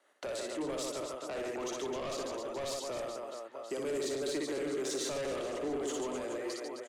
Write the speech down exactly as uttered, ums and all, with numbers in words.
Tai sitten junasta äiti voisi tulla asemalta vastaan ja menisimme sitten yhdessä sairaalan ruumishuoneelle